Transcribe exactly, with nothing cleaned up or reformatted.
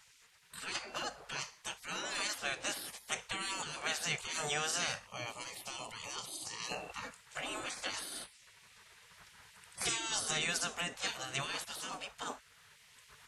The problem is that this factory obviously you can use it for external brightness, and that pretty much just kills the usability of the device for some people.